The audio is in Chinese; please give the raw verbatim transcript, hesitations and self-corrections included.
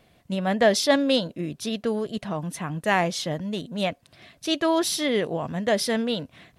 你们的生命与基督一同藏在神里面。基督是我们的生命，